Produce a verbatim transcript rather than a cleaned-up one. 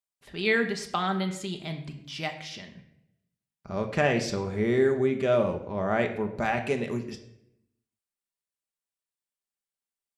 Fear, despondency, and dejection. Okay, so here we go. All right, we're back in it.